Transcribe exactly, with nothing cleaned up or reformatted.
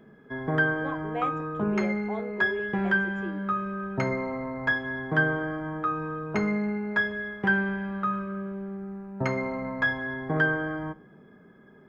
not meant to be an ongoing entity.